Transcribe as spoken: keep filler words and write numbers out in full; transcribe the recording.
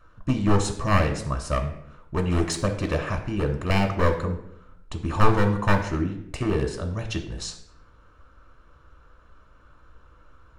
Be your surprise, my son, when you expected a happy and glad welcome, to behold on the contrary tears and wretchedness.